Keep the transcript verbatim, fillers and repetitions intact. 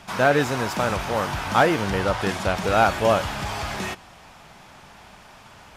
that isn't his final form. I even made updates after that, but